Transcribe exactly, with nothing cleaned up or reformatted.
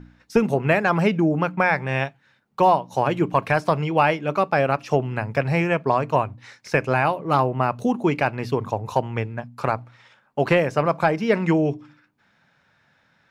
ซึ่งผมแนะนำให้ดูมากๆนะฮะก็ขอให้หยุดพอดแคสต์ตอนนี้ไว้แล้วก็ไปรับชมหนังกันให้เรียบร้อยก่อนเสร็จแล้วเรามาพูดคุยกันในส่วนของคอมเมนต์นะครับโอเคสำหรับใครที่ยังอยู่